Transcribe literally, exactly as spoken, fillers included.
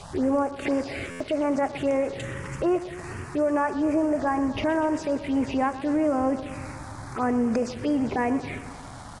You want to put your hands up here. If you're not using the gun, turn on safety if you have to reload on this B B gun.